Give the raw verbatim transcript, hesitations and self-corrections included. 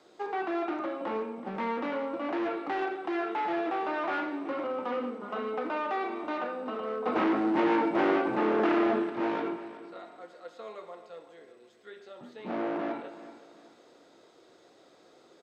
A solo one time too. There's three times sing.